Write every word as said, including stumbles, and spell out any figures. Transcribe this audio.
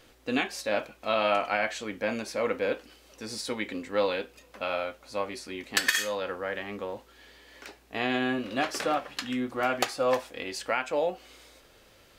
The next step, uh, I actually bend this out a bit. This is so we can drill it, because uh, obviously you can't drill at a right angle. And next up, you grab yourself a scratch hole.